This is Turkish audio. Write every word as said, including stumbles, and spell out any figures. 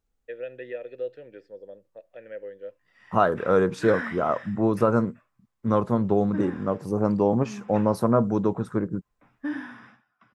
Evrende yargı dağıtıyor mu diyorsun o zaman ha- anime boyunca? Hayır, öyle bir şey yok. Ya bu zaten Naruto'nun doğumu değil. Naruto zaten doğmuş. Ondan sonra bu dokuz kuyruklu